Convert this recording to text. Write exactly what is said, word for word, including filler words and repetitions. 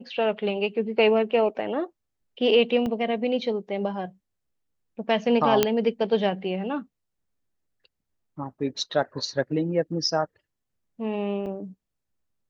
Extra रख लेंगे, क्योंकि कई बार क्या होता है ना कि एटीएम वगैरह भी नहीं चलते हैं बाहर, तो पैसे हाँ निकालने में दिक्कत हो जाती है ना। हाँ, तो एक्स्ट्रा कुछ रख लेंगे अपने साथ। हम्म।